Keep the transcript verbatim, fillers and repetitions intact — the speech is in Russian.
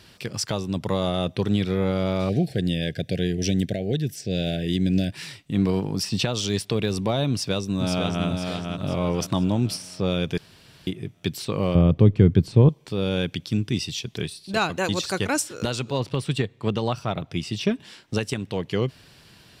сказано про турнир в Ухане, который уже не проводится. Именно сейчас же история с Баем связана, связана, связана в основном с этой пятьсот, Токио пятьсот, Пекин тысяча. То есть да, да, вот как раз... Даже, по, по сути, Гвадалахара тысяча, затем Токио